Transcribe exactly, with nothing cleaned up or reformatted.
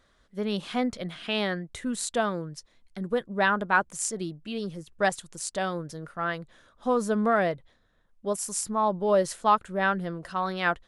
Then he hent in hand two stones, and went round about the city, beating his breast with the stones, and crying, Ho Zimmurid, whilst the small boys flocked round him, calling out,